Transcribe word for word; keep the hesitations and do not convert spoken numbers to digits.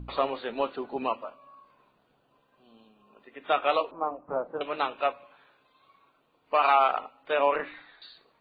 Sama saya mau dihukum apa? Hmm, jadi kita kalau memang berhasil menangkap para teroris